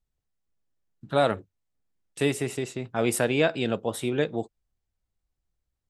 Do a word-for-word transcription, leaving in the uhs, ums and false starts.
Claro, sí, sí, sí, sí. Avisaría y en lo posible